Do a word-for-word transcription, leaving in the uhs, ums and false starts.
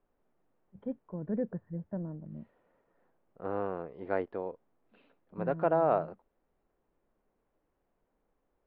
結構努力する人なんだね。うん、意外と。まあ、だかうん。ら、